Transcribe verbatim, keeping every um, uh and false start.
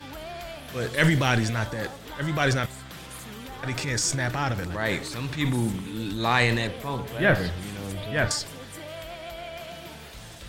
But everybody's not that. Everybody's not. They can't snap out of it. Like right. That. Some people lie in that funk. Yes. You know what I'm saying? Yes.